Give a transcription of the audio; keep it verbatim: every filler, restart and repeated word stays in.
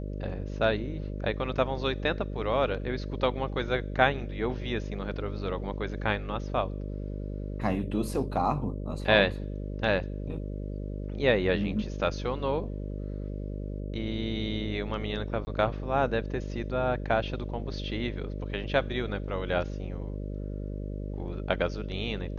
é, sair. Aí quando eu tava uns oitenta por hora, eu escuto alguma coisa caindo. E eu vi assim no retrovisor, alguma coisa caindo no asfalto. Caiu do seu carro no asfalto? É, é. E aí a uhum. gente estacionou. E uma menina que tava no carro falou, ah, deve ter sido a caixa do combustível. Porque a gente abriu, né, pra olhar assim o, o, a gasolina e tal.